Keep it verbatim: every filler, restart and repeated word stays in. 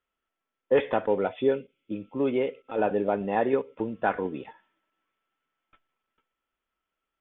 Esta población incluye a la del balneario Punta Rubia.